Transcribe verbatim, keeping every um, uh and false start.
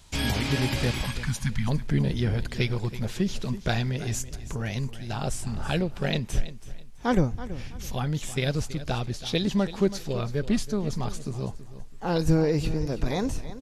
Neugierig, der Podcast der Beyond Bühne. Ihr hört Gregor Ruttner-Ficht und bei mir ist Brent Larsen. Hallo Brent. Hallo. Ich freue mich sehr, dass du da bist. Stell dich mal kurz vor. Wer bist du? Was machst du so? Also ich bin der Brent.